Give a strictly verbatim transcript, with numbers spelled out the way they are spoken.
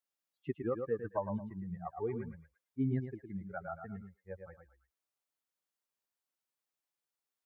четвертая дополнительными обоймами и несколькими гранатами эф один.